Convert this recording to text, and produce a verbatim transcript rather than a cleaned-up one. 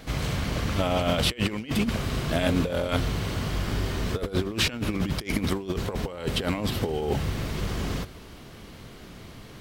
uh, scheduled meeting, and uh, the resolutions will be taken through the proper channels for